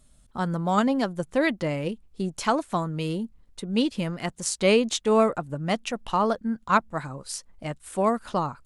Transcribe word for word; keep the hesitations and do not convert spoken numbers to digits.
On the morning of the third day, he telephoned me to meet him at the stage door of the Metropolitan Opera House at four o'clock.